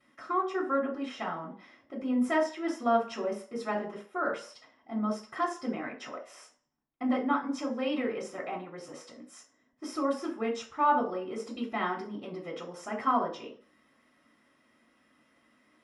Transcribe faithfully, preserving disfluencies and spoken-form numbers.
controvertibly shown that the incestuous love choice is rather the first and most customary choice, and that not until later is there any resistance, the source of which probably is to be found in the individual's psychology.